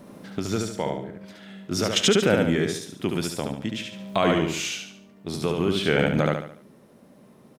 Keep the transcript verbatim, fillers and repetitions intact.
zespoły. Zaszczytem jest tu wystąpić, a już zdobycie na